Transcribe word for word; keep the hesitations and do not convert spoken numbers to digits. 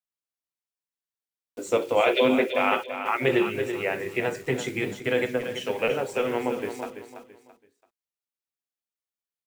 بالضبط، وعايز أقول لِك ع عامل الناس يعني في ناس بتمشي ج كتيرة جدًا في الشغلانة بسبب إن هُم